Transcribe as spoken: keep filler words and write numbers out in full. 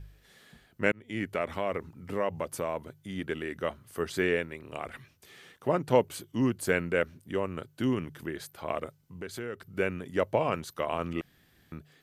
Men ITER har drabbats av ideliga förseningar. Quanthops utsände John Thunqvist har besökt den japanska anläggningen